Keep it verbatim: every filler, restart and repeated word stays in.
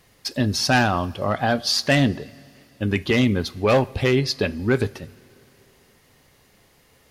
and sound are outstanding, and the game is well-paced and riveting.